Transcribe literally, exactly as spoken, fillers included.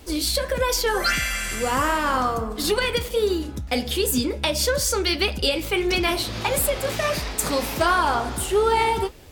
Du chocolat chaud. Waouh. Jouet de fille. Elle cuisine, elle change son bébé et elle fait le ménage. Elle sait tout faire. Trop fort. Jouet de